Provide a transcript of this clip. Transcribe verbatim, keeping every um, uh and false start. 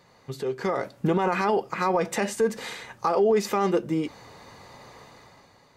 was to occur. No matter how, how I tested, I always found that the